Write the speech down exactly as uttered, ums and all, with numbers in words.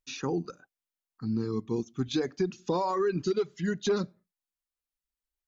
shoulder, and they were both projected far into the future.